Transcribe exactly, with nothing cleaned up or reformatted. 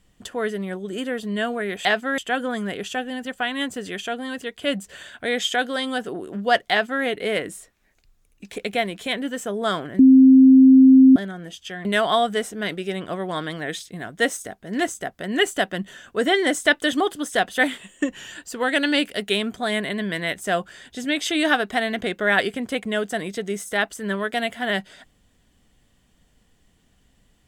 mentors and your leaders know where you're ever struggling, that you're struggling with your finances, you're struggling with your kids, or you're struggling with whatever it is. Again, you can't do this alone. And on this journey, I know all of this might be getting overwhelming. There's, you know, this step and this step and this step, and within this step, there's multiple steps, right? So we're going to make a game plan in a minute. So just make sure you have a pen and a paper out. You can take notes on each of these steps, and then we're going to kind of